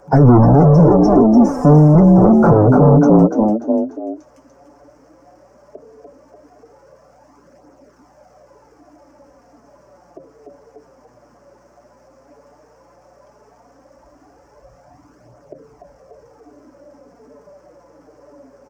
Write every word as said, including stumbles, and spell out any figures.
ayò méjì fún ọ̀kan.